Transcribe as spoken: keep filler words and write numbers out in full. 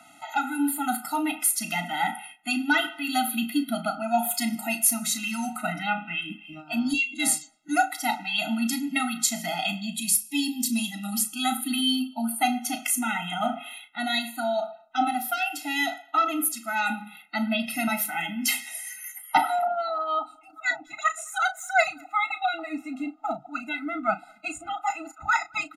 a room full of comics together, they might be lovely people, but we're often quite socially awkward, aren't we? Yeah. And you just looked at me and we didn't know each other, and you just beamed me the most lovely, authentic smile. And I thought, I'm going to find her on Instagram and make her my friend. Oh, thank you. That's so sweet. For anyone who's thinking, oh, well, you don't remember, it's not that it was quite a big